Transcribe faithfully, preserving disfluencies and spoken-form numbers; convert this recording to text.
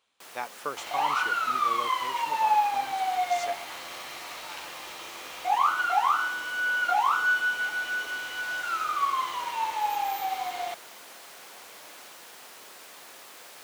That first home ship knew the location of our plant set.